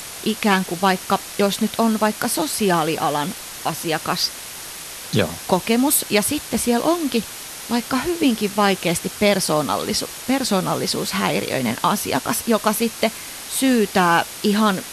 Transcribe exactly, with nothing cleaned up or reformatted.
ikään kuin vaikka, jos nyt on vaikka sosiaalialan asiakas Joo. kokemus ja sitten siellä onkin vaikka hyvinkin vaikeasti persoonallisu- persoonallisuushäiriöinen asiakas, joka sitten syytää ihan